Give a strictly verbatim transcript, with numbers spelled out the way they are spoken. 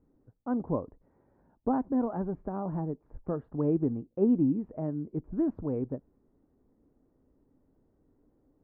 unquote. Black metal as a style had its first wave in the eighties, and it's this wave that